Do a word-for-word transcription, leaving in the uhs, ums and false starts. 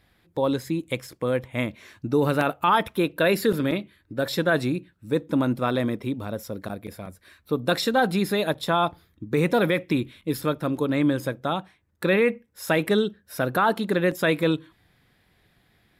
Policy expert हैं। दो हज़ार आठ के क्राइसिस में दक्षता जी वित्त मंत्रालय में थी भारत सरकार के साथ। तो दक्षता जी से अच्छा बेहतर व्यक्ति इस वक्त हमको नहीं मिल सकता। क्रेडिट साइकिल, सरकार की क्रेडिट साइकिल